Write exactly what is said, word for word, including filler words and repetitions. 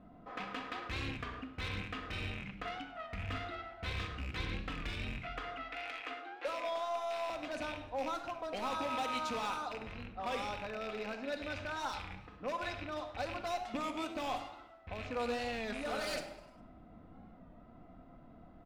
おはこんばんにちは。おはこんばんにちは。はい、火曜日始まりました。ノーブレーキのあゆむとブーブーとおしろです。お願いします。